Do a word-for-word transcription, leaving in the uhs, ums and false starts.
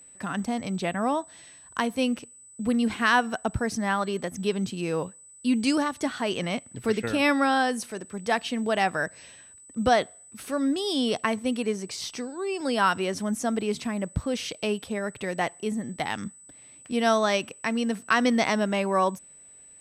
content in general. I think when you have a personality that's given to you, you do have to heighten it for, for the sure. cameras, for the production, whatever. But for me, I think it is extremely obvious when somebody is trying to push a character that isn't them. You know, like, I mean, the, I'm in the M M A world.